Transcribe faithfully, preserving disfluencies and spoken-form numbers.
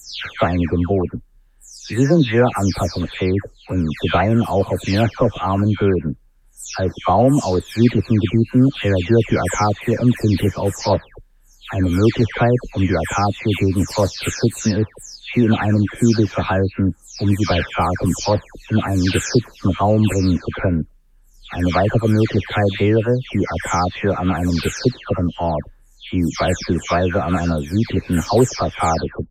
steinigen Boden. Sie sind sehr anpassungsfähig und gedeihen auch auf nährstoffarmen Böden. Als Baum aus südlichen Gebieten reagiert die Akazie empfindlich auf Frost. Eine Möglichkeit, um die Akazie gegen Frost zu schützen, ist, sie in einem Kübel zu halten, um sie bei starkem Frost in einen geschützten Raum bringen zu können. Eine weitere Möglichkeit wäre, die Akazie an einem geschützteren Ort, wie beispielsweise an einer südlichen Hausfassade, zu